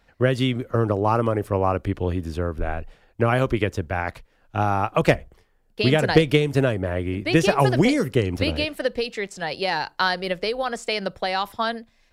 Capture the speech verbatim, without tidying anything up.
Reggie earned a lot of money for a lot of people. He deserved that. No, I hope he gets it back. Uh, okay. Game we got tonight. a big game tonight, Maggie. Big this is a weird pa- game tonight. Big game for the Patriots tonight, yeah. I mean, if they want to stay in the playoff hunt,